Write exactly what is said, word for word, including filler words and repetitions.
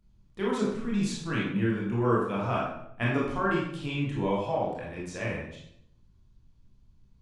There was a pretty spring near the door of the hut, and the party came to a halt at its edge.